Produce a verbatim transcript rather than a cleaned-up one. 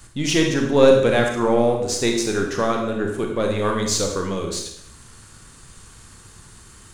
You shed your blood, but after all, the states that are trodden underfoot by the army suffer most.